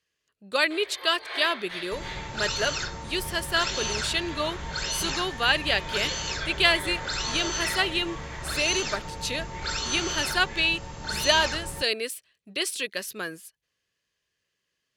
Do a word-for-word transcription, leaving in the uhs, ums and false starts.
گۄڈنِچ کَتھ کیٛاہ بِگڑیو مطلب یُس ہسا پُلوشن گوٚو سُہ گوٚو واریاہ کینٛہہ تِکیٛازِ یِم ہسا یِم سیرِ بٹھٕ چھِ یِم ہسا پیٚیہِ زیادٕ سٲنِس ڈسٹرکس منٛز۔